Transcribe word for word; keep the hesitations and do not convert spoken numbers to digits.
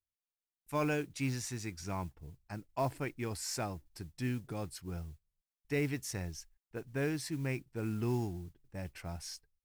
Follow Jesus' example and offer yourself to do God's will. David says that those who make the Lord their trust